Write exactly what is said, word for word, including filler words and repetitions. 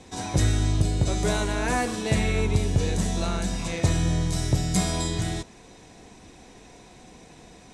A brown-eyed lady with blonde hair.